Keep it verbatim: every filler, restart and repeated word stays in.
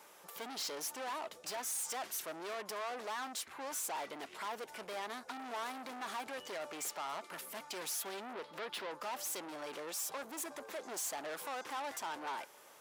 finishes throughout. Just steps from your door, lounge poolside in a private cabana, unwind in the hydrotherapy spa, perfect your swing with virtual golf simulators, or visit the fitness center for a Peloton ride.